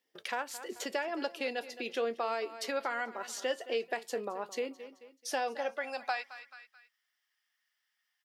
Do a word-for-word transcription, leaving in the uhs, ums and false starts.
podcast. Today I'm lucky enough to be joined by two of our ambassadors, Yvette and Martin. So I'm going to bring them both